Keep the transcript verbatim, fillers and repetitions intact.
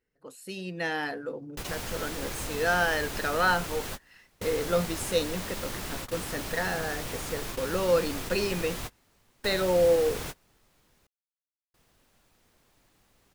Cocina, los muchachos de la universidad, el trabajo, eh, los diseños que tengo que estar concentrada, que si el color, imprime, pero